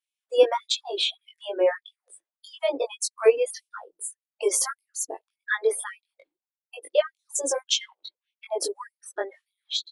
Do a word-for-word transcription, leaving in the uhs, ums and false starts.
The imagination of the Americans, even in its greatest heights, is circumspect and undecided. Its impulses are checked, and its works unfinished.